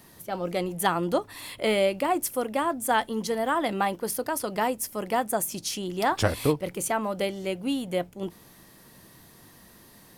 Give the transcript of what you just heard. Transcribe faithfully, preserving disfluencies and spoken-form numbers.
Stiamo organizzando eh, Guides for Gaza in generale, ma in questo caso Guides for Gaza Sicilia, certo, perché siamo delle guide appunto